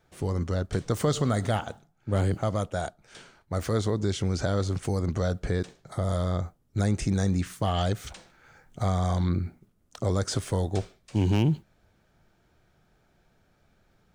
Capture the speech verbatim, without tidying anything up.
Ford and Brad Pitt. The first one I got. Right. How about that? My first audition was Harrison Ford and Brad Pitt, uh, nineteen ninety-five. Um, Alexa Fogel. Mm-hmm.